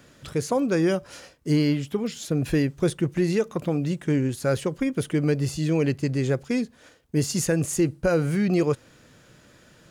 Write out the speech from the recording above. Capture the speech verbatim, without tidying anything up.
récente d'ailleurs. Et justement, ça me fait presque plaisir quand on me dit que ça a surpris, parce que ma décision, elle était déjà prise. Mais si ça ne s'est pas vu ni ressenti,